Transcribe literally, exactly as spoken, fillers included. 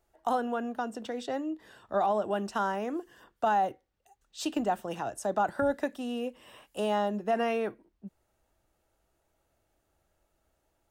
all in one concentration or all at one time, but she can definitely have it. So I bought her a cookie, and then I